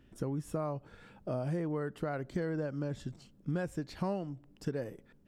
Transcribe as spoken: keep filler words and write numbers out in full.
So we saw uh, Hayward try to carry that message message home today.